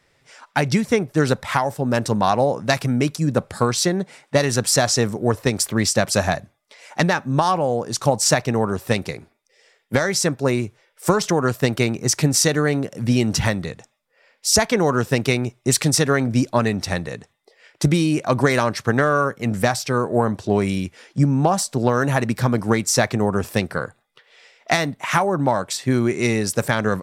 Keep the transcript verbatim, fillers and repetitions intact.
I do think there's a powerful mental model that can make you the person that is obsessive or thinks three steps ahead. And that model is called second order thinking. Very simply, first order thinking is considering the intended. Second order thinking is considering the unintended. To be a great entrepreneur, investor, or employee, you must learn how to become a great second order thinker. And Howard Marks, who is the founder of